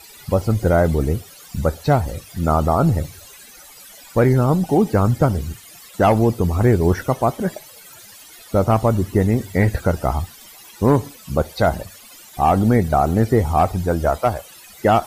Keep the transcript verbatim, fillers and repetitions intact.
बसंत राय बोले, बच्चा है, नादान है, परिणाम को जानता नहीं, क्या वो तुम्हारे रोष का पात्र है? प्रतापादित्य ने ऐंठ कर कहा, हूँ, बच्चा है, आग में डालने से हाथ जल जाता है, क्या